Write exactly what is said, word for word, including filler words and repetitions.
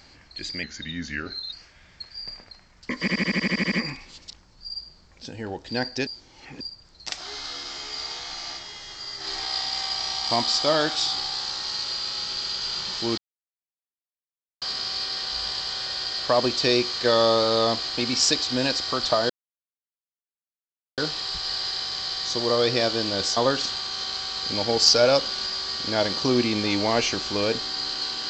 Just makes it easier. So here we'll connect it. Pump starts. Fluid probably take uh, maybe six minutes per tire. So what do I have in the cellars in the whole setup, not including the washer fluid?